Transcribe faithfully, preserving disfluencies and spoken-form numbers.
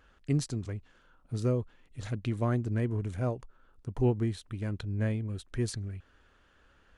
Instantly, as though it had divined the neighbourhood of help, the poor beast began to neigh most piercingly.